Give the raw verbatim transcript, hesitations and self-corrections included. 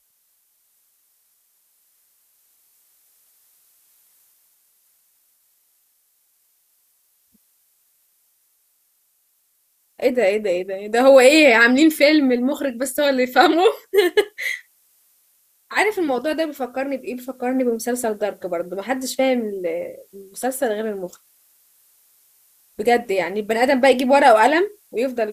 ايه ده ايه ده ايه ده ايه ده هو ايه عاملين فيلم المخرج بس هو اللي يفهمه؟ عارف الموضوع ده بيفكرني بايه؟ بيفكرني بمسلسل دارك برضه، محدش فاهم ال- المسلسل غير المخرج. بجد يعني البني ادم بقى يجيب ورقة وقلم ويفضل